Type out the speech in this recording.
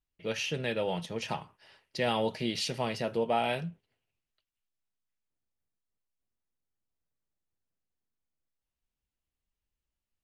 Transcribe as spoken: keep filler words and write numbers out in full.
一个室内的网球场，这样我可以释放一下多巴胺。